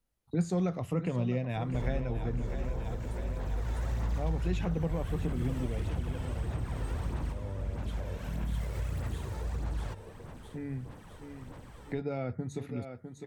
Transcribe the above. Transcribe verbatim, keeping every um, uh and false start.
لسه اقول لك افريقيا مليانه يا عم، غانا وغينيا وبتاع. اه ما تلاقيش حد بره افريقيا باليوم دي بقى. آه، مش عارف مش عارف مش عارف. امم كده اتنين صفر.